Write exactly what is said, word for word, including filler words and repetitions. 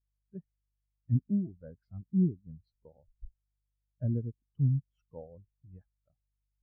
inte en overksam egenskap eller ett tomt skal i hjärtat.